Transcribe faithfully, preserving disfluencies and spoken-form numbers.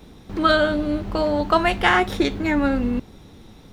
มึงกูก็ไม่กล้าคิดไงมึง